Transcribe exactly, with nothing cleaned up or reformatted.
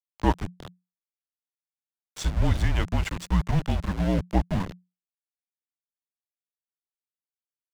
Как это? Седьмой день, окончив свой труд, он пребывал в покое.